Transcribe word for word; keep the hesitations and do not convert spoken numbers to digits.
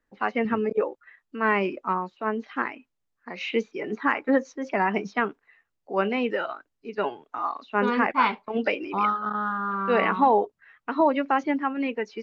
我发现他们有卖啊、呃、酸菜还是咸菜，就是吃起来很像国内的一种呃酸菜吧，酸菜东北那边的。对，然后然后我就发现他们那个其